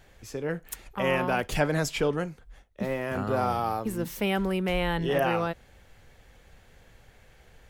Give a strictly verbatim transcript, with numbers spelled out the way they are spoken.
babysitter, and uh, Kevin has children, and oh. um, he's a family man. Yeah. Everyone.